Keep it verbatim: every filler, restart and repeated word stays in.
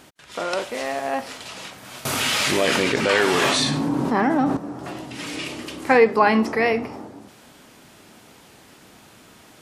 Focus. You might make it better or worse? I don't know. Probably blinds Greg.